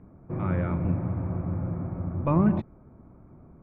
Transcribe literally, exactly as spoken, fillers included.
आया हूं। पांच